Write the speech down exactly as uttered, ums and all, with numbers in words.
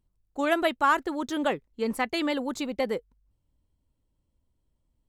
குழம்பை பார்த்து ஊற்றுங்கள், என் சட்டை மேல் ஊற்றிவிட்டது.